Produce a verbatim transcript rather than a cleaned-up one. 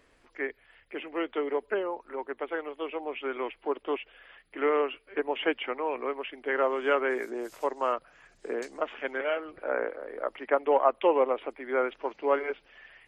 que, que es un proyecto europeo. Lo que pasa es que nosotros somos de los puertos que lo hemos hecho, ¿no? Lo hemos integrado ya de, de forma eh, más general, eh, aplicando a todas las actividades portuarias,